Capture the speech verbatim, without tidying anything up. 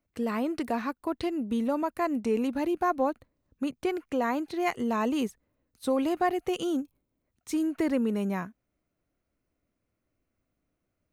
Client ᱜᱟᱦᱟᱠ ᱠᱚ ᱴᱷᱮᱱ ᱵᱤᱞᱚᱢ ᱟᱠᱟᱱ ᱰᱮᱞᱤᱵᱷᱟᱨᱤ ᱵᱟᱵᱚᱫ ᱢᱤᱫᱴᱟᱝ ᱠᱞᱟᱭᱮᱱᱴ ᱨᱮᱭᱟᱜ ᱞᱟᱹᱞᱤᱥ ᱥᱚᱞᱦᱮ ᱵᱟᱨᱮᱛᱮ ᱤᱧ ᱪᱤᱱᱛᱟᱹ ᱨᱮ ᱢᱤᱱᱟᱹᱧᱟ ᱾